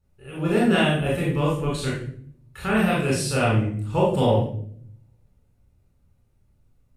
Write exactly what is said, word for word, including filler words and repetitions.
within that, I think both books are kind of have this um, hopeful